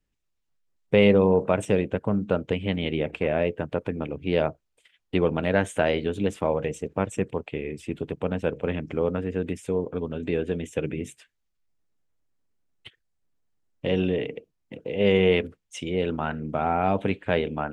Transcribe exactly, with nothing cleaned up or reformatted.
Pero, parce, ahorita con tanta ingeniería que hay, tanta tecnología, de igual manera hasta a ellos les favorece, parce, porque si tú te pones a ver, por ejemplo, no sé si has visto algunos videos de míster Beast, el, eh, eh, sí, el man va a África y el man